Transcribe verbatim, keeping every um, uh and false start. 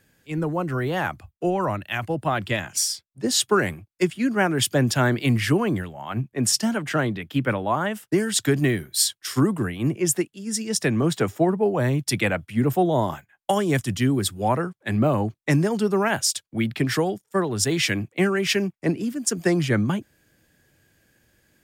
in the Wondery app or on Apple Podcasts. This spring, if you'd rather spend time enjoying your lawn instead of trying to keep it alive, there's good news. TruGreen is the easiest and most affordable way to get a beautiful lawn. All you have to do is water and mow, and they'll do the rest. Weed control, fertilization, aeration, and even some things you might